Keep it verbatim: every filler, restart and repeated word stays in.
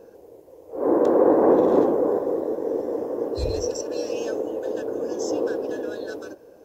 Sí, ese se ve ahí a un ventacones encima, míralo en la parte.